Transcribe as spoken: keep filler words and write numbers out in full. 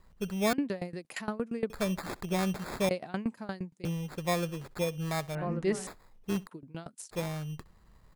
But one day the cowardly apprentice began to say unkind things of Oliver's dead mother, and this he could not stand.